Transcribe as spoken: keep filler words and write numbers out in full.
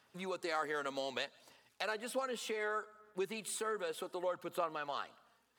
you what they are here in a moment. And I just want to share with each service what the Lord puts on my mind.